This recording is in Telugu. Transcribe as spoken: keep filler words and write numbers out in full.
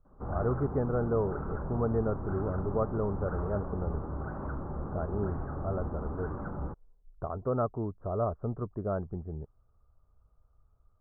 ఆరోగ్య కేంద్రంలో ఎక్కువ మంది నర్సులు అందుబాటులో ఉంటారని అనుకున్నాను, కానీ అలా జరగలేదు. దాంతో నాకు చాలా అసంతృప్తిగా అనిపించింది.